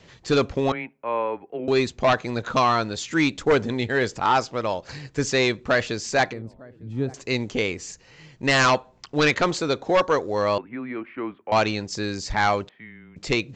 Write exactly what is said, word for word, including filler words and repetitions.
to the point of always parking the car on the street toward the nearest hospital to save precious seconds, just in case. Now, when it comes to the corporate world, Helios shows audiences how to take